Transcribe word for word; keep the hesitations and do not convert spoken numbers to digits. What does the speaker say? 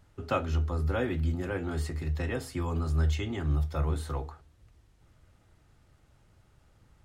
Также поздравить генерального секретаря с его назначением на второй срок.